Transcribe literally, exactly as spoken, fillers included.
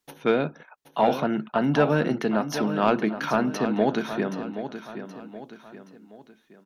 auch an andere international bekannte Modefirmen.